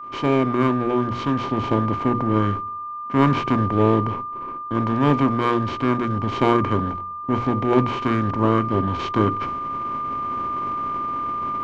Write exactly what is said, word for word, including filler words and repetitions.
saw a man lying senseless on the footway, drenched in blood, and another man standing beside him, with a blood-stained rag on a stick.